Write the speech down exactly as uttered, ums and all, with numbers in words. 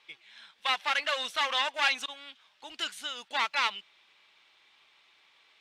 Và pha đánh đầu sau đó của anh Dũng cũng thực sự quả cảm.